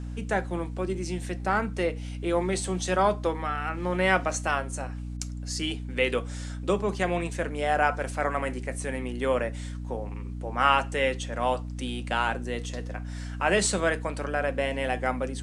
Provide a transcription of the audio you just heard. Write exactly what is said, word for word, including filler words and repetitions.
con un po' di disinfettante e ho messo un cerotto, ma non è abbastanza. Sì, vedo. Dopo chiamo un'infermiera per fare una medicazione migliore, con pomate, cerotti, garze, eccetera. Adesso vorrei controllare bene la gamba di